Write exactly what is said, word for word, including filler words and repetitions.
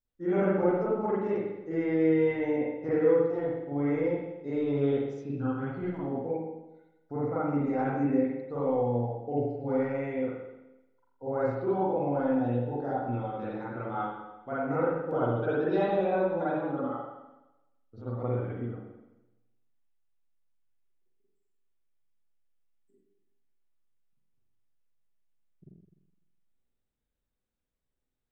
Y lo recuerdo porque eh, creo que fue, eh, si no me equivoco, fue familiar directo o fue, o estuvo como en la época, no, de Alejandro Magno. Bueno, no recuerdo, pero tenía que ver algo con Alejandro Magno. Eso me acuerdo de Pepito.